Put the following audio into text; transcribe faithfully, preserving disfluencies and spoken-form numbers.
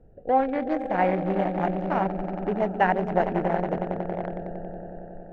or your desired unit on top because that is what you want to do.